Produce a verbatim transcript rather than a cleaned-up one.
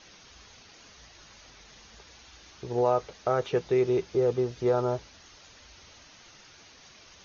Влад А четыре и обезьяна.